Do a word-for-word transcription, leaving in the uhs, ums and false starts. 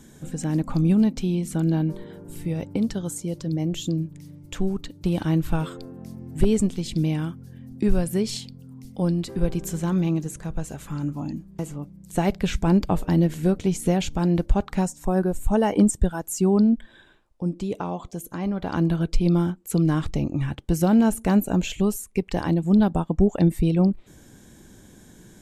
für seine Community, sondern für interessierte Menschen tut, die einfach wesentlich mehr über sich und über die Zusammenhänge des Körpers erfahren wollen. Also seid gespannt auf eine wirklich sehr spannende Podcast-Folge voller Inspirationen und die auch das ein oder andere Thema zum Nachdenken hat. Besonders ganz am Schluss gibt er eine wunderbare Buchempfehlung,